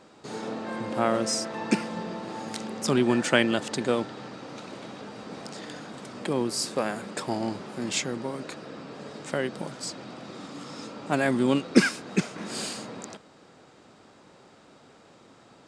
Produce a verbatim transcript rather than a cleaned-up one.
from Paris. There's only one train left to go. It goes via Caen and Cherbourg ferry ports. And everyone